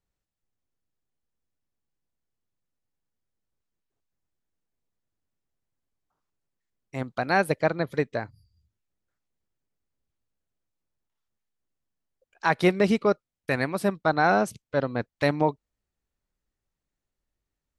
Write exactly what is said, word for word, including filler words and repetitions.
Empanadas de carne frita. Aquí en México tenemos empanadas, pero me temo